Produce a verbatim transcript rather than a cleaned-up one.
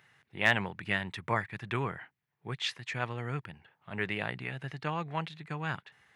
The animal began to bark at the door, which the traveler opened, under the idea that the dog wanted to go out.